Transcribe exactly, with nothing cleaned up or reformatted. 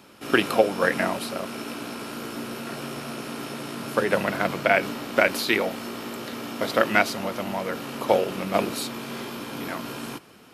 pretty cold right now, so I'm afraid I'm going to have a bad bad seal if I start messing with them while they're cold and the metal's, you know,